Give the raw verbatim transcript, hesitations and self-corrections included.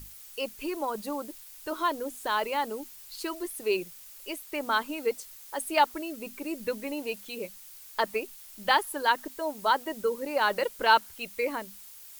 ਇੱਥੇ ਮੌਜੂਦ ਤੁਹਾਨੂੰ ਸਾਰਿਆਂ ਨੂੰ ਸ਼ੁਭ ਸਵੇਰ। ਇਸ ਤਿਮਾਹੀ ਵਿੱਚ ਅਸੀਂ ਆਪਣੀ ਵਿਕਰੀ ਦੁੱਗਣੀ ਵੇਖੀ ਹੈ ਅਤੇ ਦਸ ਲੱਖ ਤੋਂ ਵੱਧ ਦੋਹਰੇ ਆਰਡਰ ਪ੍ਰਾਪਤ ਕੀਤੇ ਹਨ।